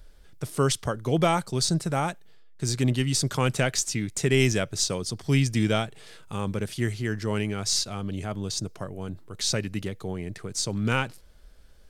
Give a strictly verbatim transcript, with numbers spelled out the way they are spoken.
the first part. Go back, listen to that, because it's going to give you some context to today's episode. So please do that. Um, but if you're here joining us um, and you haven't listened to part one, we're excited to get going into it. So Matt,